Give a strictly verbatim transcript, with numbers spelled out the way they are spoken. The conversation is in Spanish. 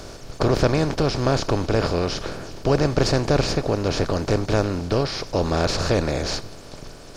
Cruzamientos más complejos pueden presentarse cuando se contemplan dos o más genes.